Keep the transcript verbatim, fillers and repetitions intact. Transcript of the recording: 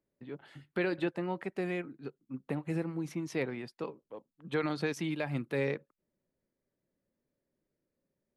Yo pero yo tengo que tener yo tengo que ser muy sincero, y esto, yo no sé si la gente